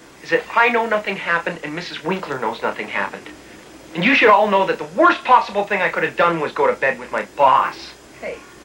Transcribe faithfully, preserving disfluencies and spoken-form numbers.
is that I know nothing happened and Missus Winkler knows nothing happened. And you should all know that the worst possible thing I could have done was go to bed with my boss. Hey,